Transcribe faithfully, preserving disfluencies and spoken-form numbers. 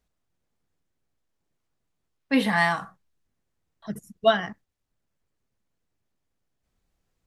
为啥呀？好奇怪。